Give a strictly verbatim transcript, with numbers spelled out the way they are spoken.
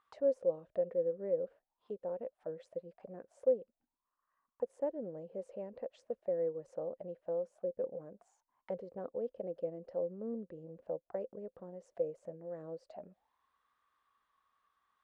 to his loft under the roof, he thought at first that he could not sleep. But suddenly his hand touched the fairy whistle, and he fell asleep at once, and did not waken again until a moonbeam fell brightly upon his face and aroused him.